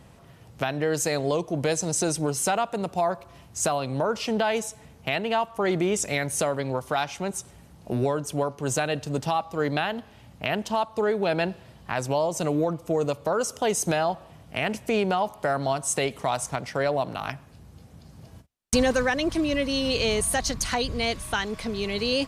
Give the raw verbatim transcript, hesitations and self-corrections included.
Vendors and local businesses were set up in the park, selling merchandise, handing out freebies, and serving refreshments. Awards were presented to the top three men and top three women, as well as an award for the first place male and female Fairmont State cross country alumni. You know, the running community is such a tight-knit, fun community.